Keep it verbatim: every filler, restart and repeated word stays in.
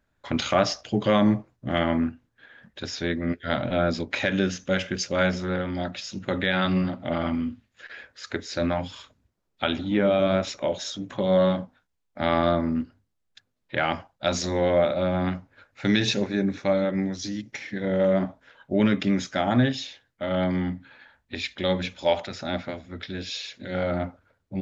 Kontrastprogramm. Ähm, deswegen, äh, so Kelis beispielsweise mag ich super gern. Ähm, was gibt's denn noch? Alia ist auch super. Ähm, ja, also äh, für mich auf jeden Fall Musik, äh, ohne ging's gar nicht. Ähm, ich glaube, ich brauche das einfach wirklich, äh, um